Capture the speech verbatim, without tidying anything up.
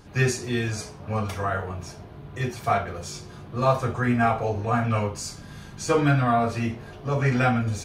This is one of the drier ones. It's fabulous. Lots of green apple, lime notes, some minerality, lovely lemons.